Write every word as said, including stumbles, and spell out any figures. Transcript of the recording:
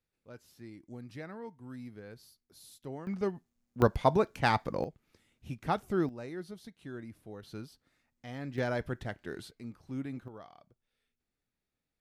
Let's see. When General Grievous stormed the Republic capital, he cut through layers of security forces and Jedi protectors, including Karab.